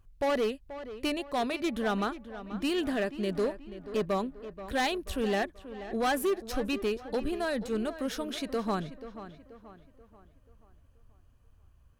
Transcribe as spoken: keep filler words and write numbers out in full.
পরে তিনি comedy drama দিল ধড়কনে দো এবং ক্রাইম থ্রিলার ওয়াজির ছবিতে অভিনয়ের জন্য প্রশংসিত হন।